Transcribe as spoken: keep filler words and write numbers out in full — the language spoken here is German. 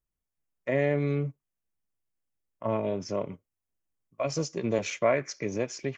Ähm, also, was ist in der Schweiz gesetzlich